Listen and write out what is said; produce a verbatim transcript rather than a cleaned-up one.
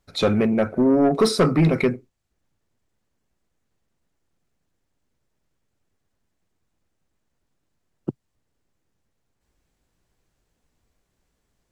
اتشال منك وقصة كبيرة كده.